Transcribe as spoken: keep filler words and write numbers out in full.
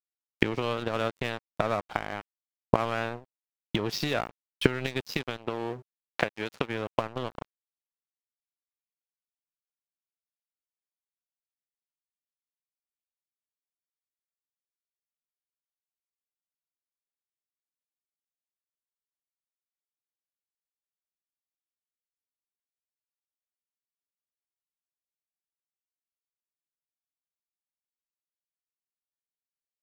比如说聊聊天、打打牌啊、玩玩游戏啊，就是那个气氛都感觉特别的欢乐嘛。